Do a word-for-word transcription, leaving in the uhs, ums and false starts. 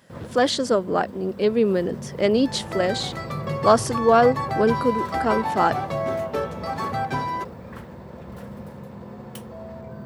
Flashes of lightning every minute, and each flash lasted while one could count five.